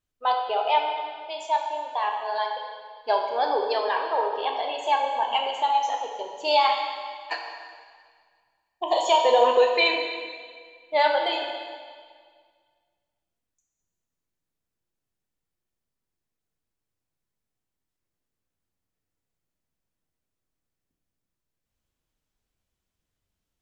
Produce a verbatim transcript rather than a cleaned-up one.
Mà kiểu em đi xem phim tạp là kiểu chúng nó đủ nhiều lắm rồi thì em sẽ đi xem, nhưng mà em đi xem em sẽ phải kiểu che. Em sẽ che từ đầu đến cuối phim. Nhưng em vẫn đi.